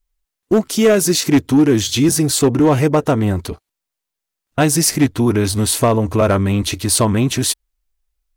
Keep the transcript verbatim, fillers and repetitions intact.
O que as Escrituras dizem sobre o arrebatamento? As Escrituras nos falam claramente que somente os